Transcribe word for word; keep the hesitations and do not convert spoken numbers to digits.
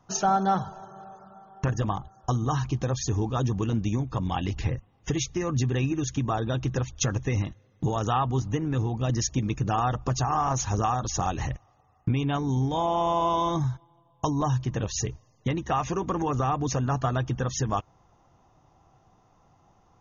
तर्जमा, अल्लाह की तरफ से होगा जो बुलंदियों का मालिक है। फरिश्ते और जिब्राईल उसकी बारगाह की तरफ चढ़ते हैं। वो अजाब उस दिन में होगा जिसकी मिकदार पचास हजार साल है। मिनल्लाह, अल्लाह की तरफ से, यानी काफिरों पर वो अजाब उस अल्लाह ताला की तरफ से वाक़